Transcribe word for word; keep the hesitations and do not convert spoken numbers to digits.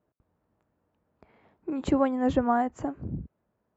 Ничего не нажимается.